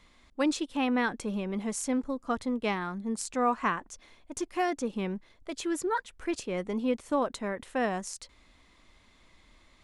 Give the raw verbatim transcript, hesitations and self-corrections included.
When she came out to him in her simple cotton gown and straw hat, it occurred to him that she was much prettier than he had thought her at first.